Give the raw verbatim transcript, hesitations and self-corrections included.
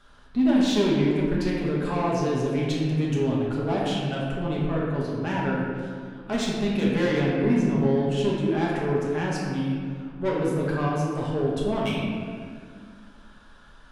Did I show you the particular causes of each individual in a collection of twenty particles of matter, I should think it very unreasonable should you afterwards ask me what was the cause of the whole twenty.